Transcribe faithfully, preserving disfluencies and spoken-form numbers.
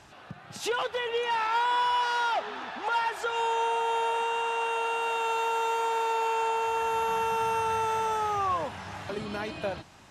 Shooting-Leal! Masuk! United